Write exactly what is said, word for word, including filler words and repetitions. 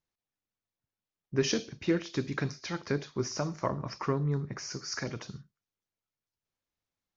The ship appeared to be constructed with some form of chromium exoskeleton.